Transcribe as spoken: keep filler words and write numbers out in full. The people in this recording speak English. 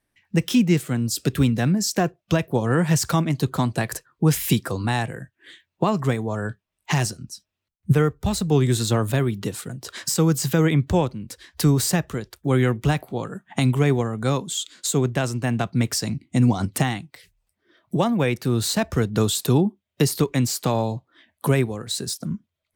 The key difference between them is that black water has come into contact with fecal matter, while grey water hasn't. Their possible uses are very different, so it's very important to separate where your black water and grey water goes, so it doesn't end up mixing in one tank. One way to separate those two is to install grey water system.